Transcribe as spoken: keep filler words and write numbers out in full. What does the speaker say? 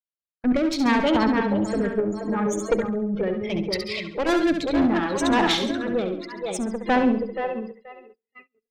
I'm going to now try to some of those nice simple glow paint. What I want to do now is to actually create some of the very